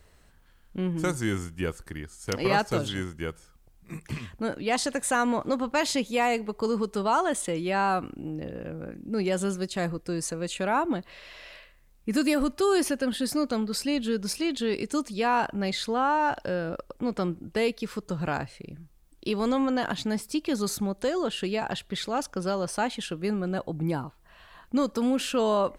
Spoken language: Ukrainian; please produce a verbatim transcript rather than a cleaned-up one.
Угу. Це звіздець, Кріс. Це я просто звіздець. Ну, я ще так само, ну, по-перше, я якби коли готувалася, я, ну, я зазвичай готуюся вечорами, і тут я готуюся, там щось, ну, там досліджую, досліджую, і тут я знайшла, ну, там, деякі фотографії. І воно мене аж настільки засмутило, що я аж пішла, сказала Саші, щоб він мене обняв. Ну, тому що